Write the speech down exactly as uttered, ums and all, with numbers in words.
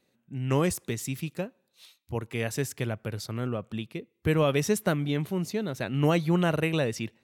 no específica porque haces que la persona lo aplique, pero a veces también funciona. O sea, no hay una regla de decir,